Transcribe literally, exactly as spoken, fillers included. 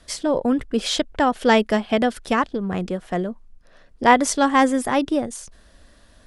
Ladislaw won't be shipped off like a head of cattle, my dear fellow. Ladislaw has his ideas.